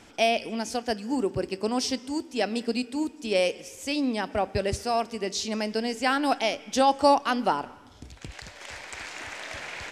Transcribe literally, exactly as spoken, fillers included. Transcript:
È una sorta di guru perché conosce tutti, è amico di tutti e segna proprio le sorti del cinema indonesiano, è Joko Anwar.